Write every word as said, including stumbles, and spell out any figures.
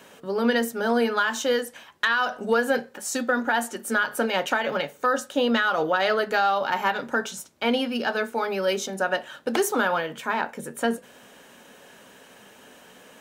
Voluminous Million Lashes out. Wasn't super impressed. It's not something, I tried it when it first came out a while ago. I haven't purchased any of the other formulations of it, but this one I wanted to try out because it says